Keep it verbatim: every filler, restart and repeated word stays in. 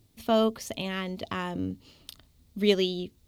folks and um, really